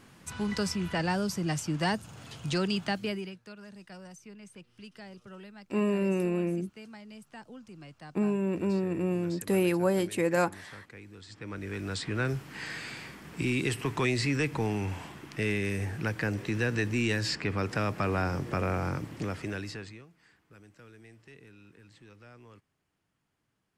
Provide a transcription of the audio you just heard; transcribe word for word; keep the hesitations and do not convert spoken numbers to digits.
Puntos instalados en la ciudad. Johnny Tapia, director de recaudaciones, explica el problema que atravesó el sistema en esta última etapa. 嗯嗯嗯，对，我也觉得。Ha caído el sistema a nivel nacional y esto coincide con eh, la cantidad de días que faltaba para la, para la finalización. Lamentablemente el, el ciudadano